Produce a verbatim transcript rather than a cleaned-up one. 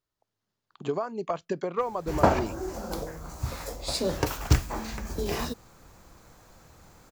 Giovanni parte per Roma domani. Sì.